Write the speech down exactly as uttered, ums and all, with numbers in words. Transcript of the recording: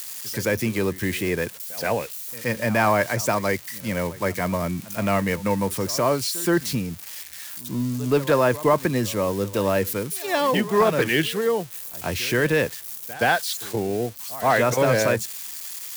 because I think you'll appreciate it. Sell it. And, and now I, I sound like, you know, like I'm on an army of normal folks. So I was thirteen, lived a life, grew up in Israel, lived a life of, you know. You grew up in Israel? I sure did. That's cool. All right, just go outside. Ahead.